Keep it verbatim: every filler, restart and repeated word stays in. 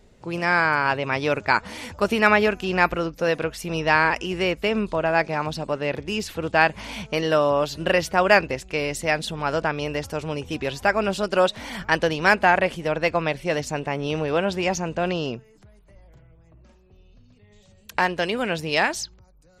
Cuina de Mallorca. Cocina mallorquina, producto de proximidad y de temporada que vamos a poder disfrutar en los restaurantes que se han sumado también de estos municipios. Está con nosotros Antoni Mata, regidor de Comercio de Santanyí. Muy buenos días, Antoni. Antoni, buenos días.